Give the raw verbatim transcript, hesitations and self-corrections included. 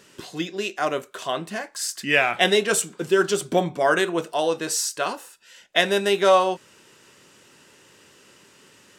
completely out of context. Yeah. And they just, they're just bombarded with all of this stuff. And then they go,